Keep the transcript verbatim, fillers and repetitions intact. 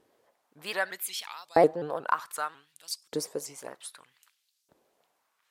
wieder mit sich arbeiten und achtsam was Gutes für sich selbst tun.